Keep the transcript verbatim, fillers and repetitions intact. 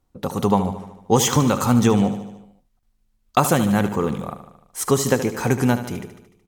った言葉も押し込んだ感情も、朝になる頃には少しだけ軽くなっている。